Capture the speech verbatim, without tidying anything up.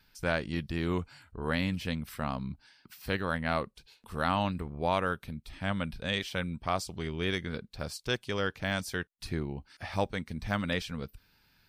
that you do, ranging from figuring out groundwater contamination, possibly leading to testicular cancer, to helping contamination with